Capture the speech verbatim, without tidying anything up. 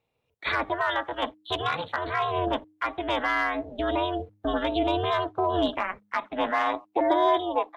อาจจะว่าเราก็แบบคิดว่าในฝั่งไทยแบบอาจจะแบบว่าอยู่ในสมมติว่าอยู่ในเมืองกรุงนี่ก็อาจจะแบบว่าเจริญแบบ